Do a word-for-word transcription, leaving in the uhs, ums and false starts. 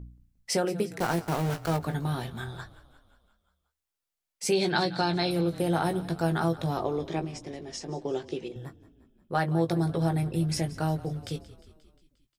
Se oli pitkä aika olla kaukana maailmalla. Siihen aikaan ei ollut vielä ainuttakaan autoa ollut rämistelemässä Mukulakivillä. Vain muutaman tuhannen ihmisen kaupunki,